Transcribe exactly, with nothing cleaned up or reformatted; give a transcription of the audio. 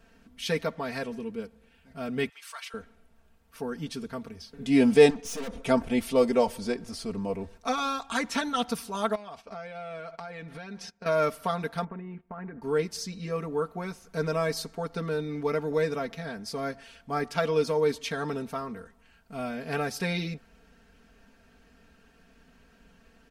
shake up my head a little bit and make me fresher for each of the companies. Do you invent, set up a company, flog it off? Is that the sort of model? Uh, I tend not to flog off. I, uh, I invent, uh, found a company, find a great C E O to work with, and then I support them in whatever way that I can. So I, my title is always chairman and founder. Uh, and I stay